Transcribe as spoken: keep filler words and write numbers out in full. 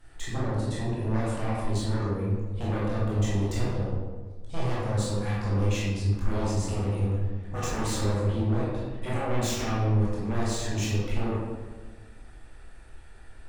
To tony rough off his murdering, he went up into the temple. He had also acclamations and praises given him, which wheresoever he went, everyone striving with the rest who should appear